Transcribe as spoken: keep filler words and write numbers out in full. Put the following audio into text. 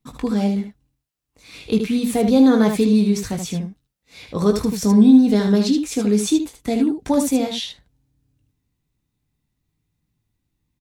pour elle. Et puis Fabienne en a fait l'illustration. Retrouve son univers magique sur le site talou point c h.